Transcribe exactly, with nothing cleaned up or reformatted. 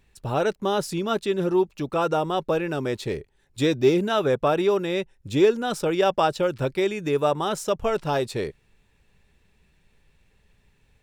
ભારતમાં સીમાચિહ્નરૂપ ચુકાદામાં પરિણમે છે, જે દેહના વેપારીઓને જેલના સળિયા પાછળ ધકેલી દેવામાં સફળ થાય છે.